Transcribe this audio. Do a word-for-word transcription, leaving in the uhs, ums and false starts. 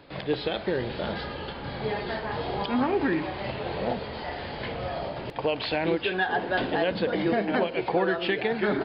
Just sat here and fast. I'm hungry. Oh. Club sandwich. And that's a, what, a quarter chicken?